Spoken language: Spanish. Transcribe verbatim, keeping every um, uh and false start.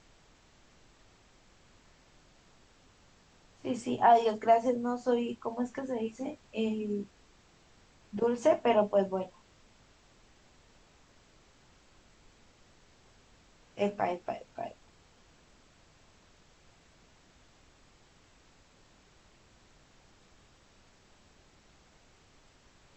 Sí, sí, a Dios gracias, no soy, ¿cómo es que se dice? Eh, dulce, pero pues bueno, epa, epa, epa, epa.